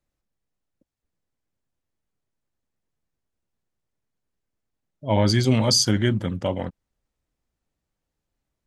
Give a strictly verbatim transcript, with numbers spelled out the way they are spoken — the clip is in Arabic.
هو زيزو مؤثر جدا طبعا.